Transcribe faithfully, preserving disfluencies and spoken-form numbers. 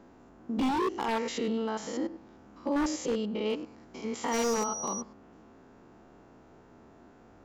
B. R. Srinivasan, Ho Se Beg, and Sai Hua Ong.